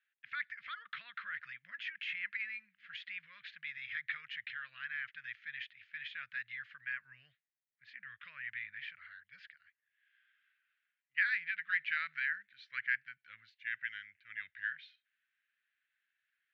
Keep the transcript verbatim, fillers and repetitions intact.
In fact, if I recall correctly, weren't you championing for Steve Wilkes to be the head coach at Carolina after they finished he finished out that year for Matt Rule? I seem to recall you being, they should have hired this guy. Yeah, he did a great job there, just like I did. I was championing Antonio Pierce.